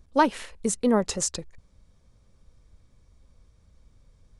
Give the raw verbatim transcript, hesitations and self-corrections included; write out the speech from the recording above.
Life is inartistic.